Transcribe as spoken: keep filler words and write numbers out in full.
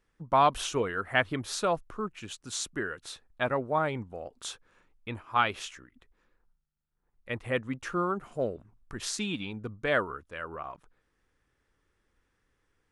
Bob Sawyer had himself purchased the spirits at a wine vault in High Street, and had returned home preceding the bearer thereof.